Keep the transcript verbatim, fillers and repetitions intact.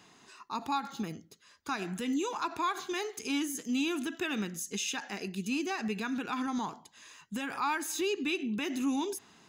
apartment. طيب the new apartment is near the pyramids. الشقة الجديدة بجنب الأهرامات. There are three big bedrooms.